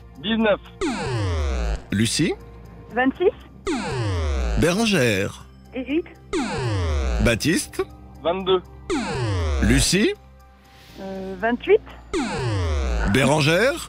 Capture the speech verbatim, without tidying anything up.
dix-neuf. Lucie? vingt-six. Bérengère? dix-huit. Baptiste? vingt-deux. Lucie? euh, vingt-huit. Bérengère?